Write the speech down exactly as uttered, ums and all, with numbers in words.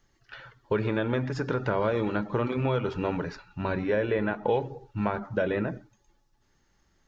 Originalmente se trataba de un acrónimo de los nombres María Elena o Magdalena.